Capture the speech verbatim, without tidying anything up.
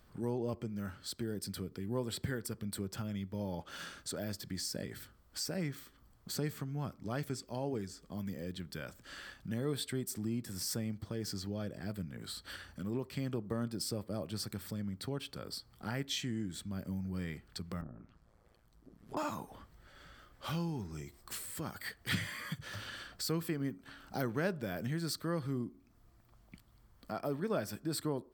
roll up in their spirits into it. They roll their spirits up into a tiny ball so as to be safe. Safe? Safe from what? Life is always on the edge of death. Narrow streets lead to the same place as wide avenues, and a little candle burns itself out just like a flaming torch does. I choose my own way to burn. Whoa. Holy fuck. Sophie, I mean, I read that, and here's this girl who, I, I realized that this girl